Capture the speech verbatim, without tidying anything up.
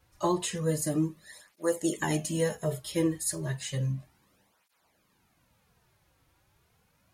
altruism with the idea of kin selection.